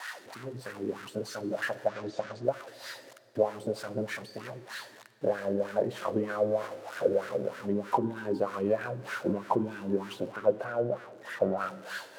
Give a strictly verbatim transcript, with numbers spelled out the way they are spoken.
مسلسل حتى عن الزلزلة ومسلسل الشمسية ونعيش قضية ومن كل مزاياها ومن كل مستنداتها